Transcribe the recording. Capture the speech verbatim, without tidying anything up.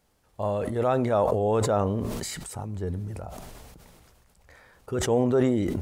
어, 열왕기하 오 장 십삼 절입니다. 그 종들이